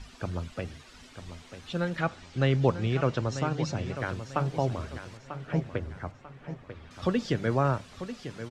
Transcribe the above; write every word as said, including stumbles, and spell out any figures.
กำลังเป็นกำลังเป็นฉะนั้นครับในบทนี้เราจะมาสร้างนิสัยในการตั้งเป้าหมายให้เป็นครับเขาได้เขียนไว้ว่าเขาได้เขียนไว้